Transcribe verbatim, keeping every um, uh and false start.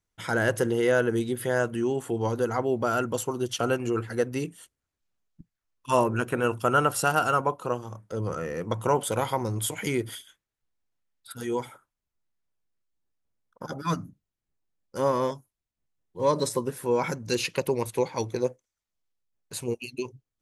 الحلقات اللي هي اللي بيجي فيها ضيوف وبيقعدوا يلعبوا بقى الباسورد تشالنج والحاجات دي. اه لكن القناة نفسها انا بكره، بكره بصراحة، منصوحي. صيوح. آه، بقعد. اه اه. واقعد استضيف واحد شركته مفتوحة وكده، اسمه ميدو.